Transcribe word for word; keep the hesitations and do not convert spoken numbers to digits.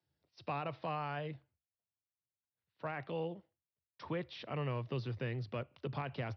Spotify, Frackle, Twitch. I don't know if those are things, but the podcast